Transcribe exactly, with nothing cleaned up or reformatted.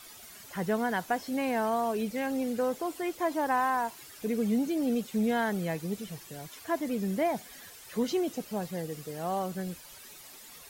다정한 아빠시네요. 이주영 님도 소 스윗하셔라. 그리고 윤지 님이 중요한 이야기 해주셨어요. 축하드리는데 조심히 체포하셔야 된대요. 그러니까